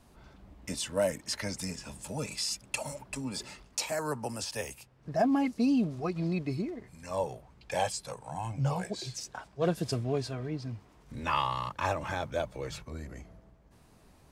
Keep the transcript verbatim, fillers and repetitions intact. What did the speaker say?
It's right. It's because there's a voice. Don't do this. Terrible mistake. That might be what you need to hear. No, that's the wrong no, voice. No, it's not. What if it's a voice of reason? Nah, I don't have that voice, believe me.